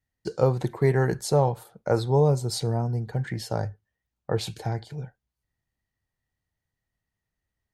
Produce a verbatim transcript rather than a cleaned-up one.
of the crater itself, as well as the surrounding countryside, are spectacular.